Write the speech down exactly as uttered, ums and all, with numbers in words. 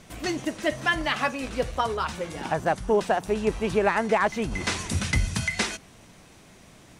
بنت بتتمنى حبيب يتطلع فيها. اذا بتوثق فيي بتيجي لعندي عشيه.